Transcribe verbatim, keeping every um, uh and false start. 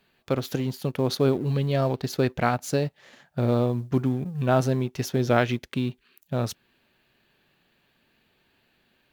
prostredníctvom toho svojho umenia alebo tej svojej práce budú na zemi tie svoje zážitky